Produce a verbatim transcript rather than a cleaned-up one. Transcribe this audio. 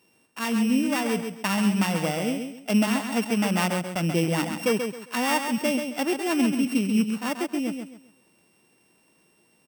I knew I would find my way, and that has been my motto from day one. So I often say, everything I'm going to teach you, you practically